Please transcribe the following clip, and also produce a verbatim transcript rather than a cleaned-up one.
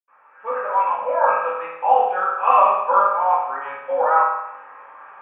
Put it on the horns of the altar of burnt offering, and pour out